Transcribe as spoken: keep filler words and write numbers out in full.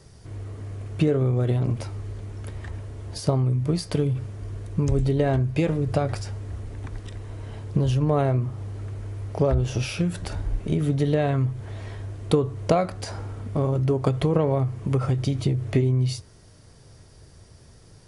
Первый вариант. Самый быстрый. Выделяем первый такт. Нажимаем клавишу Shift и выделяем тот такт, до которого вы хотите перенести.